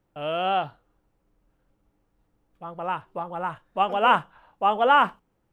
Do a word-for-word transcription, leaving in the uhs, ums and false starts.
เออวางปะล่ะวางปะล่ะวางปะล่ะวางปะล่ะ